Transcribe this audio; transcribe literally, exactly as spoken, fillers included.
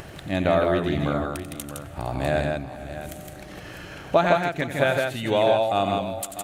and our Redeemer. Amen. Well, I have to confess to you all, um,